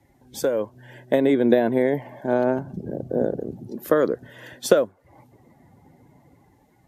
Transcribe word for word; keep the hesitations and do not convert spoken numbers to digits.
So, and even down here uh, uh, further. So,